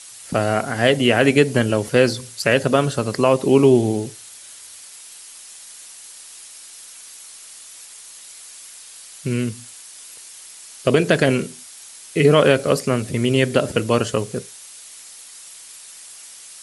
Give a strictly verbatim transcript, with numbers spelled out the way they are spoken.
فعادي عادي جدا لو فازوا ساعتها بقى مش هتطلعوا تقولوا. مم. طب انت كان ايه رأيك اصلا في مين يبدأ في البرشا وكده؟